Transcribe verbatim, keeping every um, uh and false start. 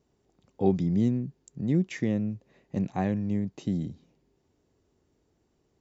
Obimin Nutren and Ionil T